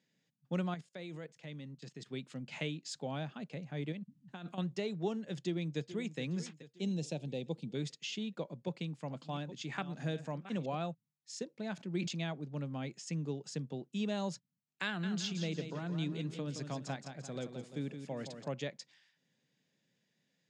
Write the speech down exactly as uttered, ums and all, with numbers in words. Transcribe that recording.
One of my favorites came in just this week from Kay Squire. Hi, Kay. How are you doing? And on day one of doing the three things in the seven-day booking boost, she got a booking from a client that she hadn't heard from in a while, simply after reaching out with one of my single, simple emails. And she made a brand new influencer contact at a local food forest project.